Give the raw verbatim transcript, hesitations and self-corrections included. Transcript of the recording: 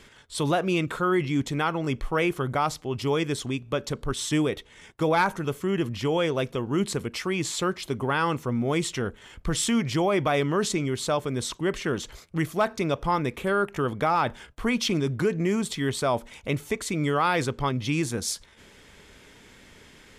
So let me encourage you to not only pray for gospel joy this week, but to pursue it. Go after the fruit of joy like the roots of a tree search the ground for moisture. Pursue joy by immersing yourself in the scriptures, reflecting upon the character of God, preaching the good news to yourself, and fixing your eyes upon Jesus.